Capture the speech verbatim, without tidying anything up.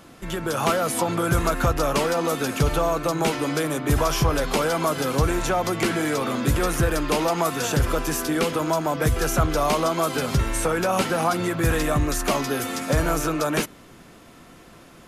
gibi hayat son bölüme kadar oyaladı. Kötü adam oldum, beni bir başrole koyamadı. Rol icabı gülüyorum, bir gözlerim dolamadı. Şefkat istiyordum ama beklesem de ağlamadım. Söyle hadi hangi biri yalnız kaldı? En azından